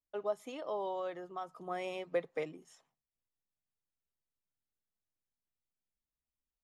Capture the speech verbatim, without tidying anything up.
algo así, o eres más como de ver pelis?